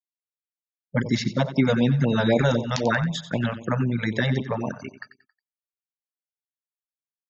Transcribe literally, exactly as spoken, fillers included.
Participà activament en la Guerra dels Nou Anys en el front militar i diplomàtic.